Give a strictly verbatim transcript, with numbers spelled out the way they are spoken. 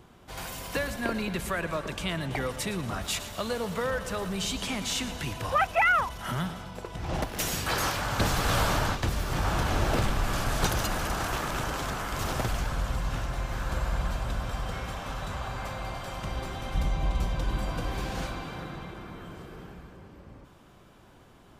There's no need to fret about the cannon girl too much. A little bird told me she can't shoot people. Watch out! Huh?